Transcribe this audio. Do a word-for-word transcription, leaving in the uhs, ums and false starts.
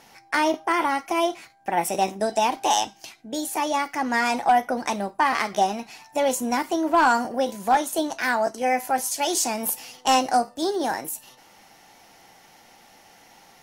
ay para kay President Duterte. Bisaya ka man or kung ano pa, again, there is nothing wrong with voicing out your frustrations and opinions.